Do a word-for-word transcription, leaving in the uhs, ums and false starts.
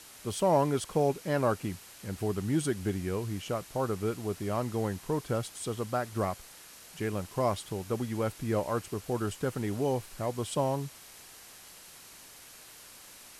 The song is called Anarchy, and for the music video, he shot part of it with the ongoing protests as a backdrop. Jalen Cross told W F P L Arts reporter Stephanie Wolf how the song